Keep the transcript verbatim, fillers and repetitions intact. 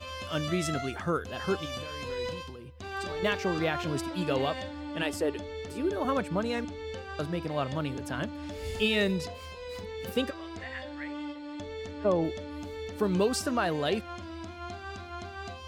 unreasonably hurt. That hurt me very, very deeply. So my natural reaction was to ego up, and I said, do you know how much money I'm I was making a lot of money at the time. And think about that, right? So for most of my life,